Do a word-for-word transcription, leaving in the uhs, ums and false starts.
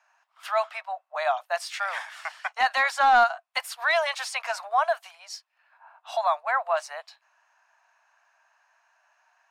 throw people way off. That's true. Yeah, there's a... It's really interesting because one of these... Hold on, where was it?